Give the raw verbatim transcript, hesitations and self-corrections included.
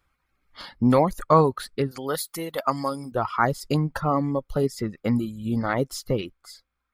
North Oaks is listed among the highest income places in the United States.